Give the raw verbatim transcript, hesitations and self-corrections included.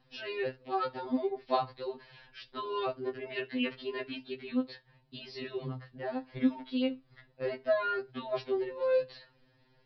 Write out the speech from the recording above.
живет по тому факту, что, например, крепкие напитки пьют из рюмок, да? Рюмки — это то, во что наливают